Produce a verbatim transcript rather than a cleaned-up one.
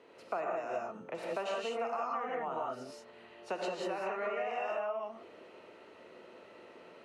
by them, especially the honored ones, such as Zechariah L.